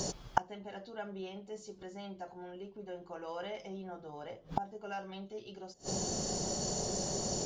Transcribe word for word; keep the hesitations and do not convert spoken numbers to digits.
A temperatura ambiente si presenta come un liquido incolore e inodore, particolarmente igroscuro.